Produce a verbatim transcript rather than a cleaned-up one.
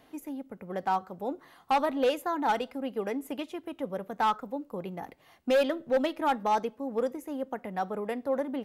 செய்யப்பட்டுள்ளதாகவும் அவர் லேசான அறிகுறியுடன் சிகிச்சை பெற்று வருவதாகவும் கூறினார். மேலும் ஒமைக்ரான் பாதிப்பு உறுதி செய்யப்பட்ட நபருடன் தொடர்பில்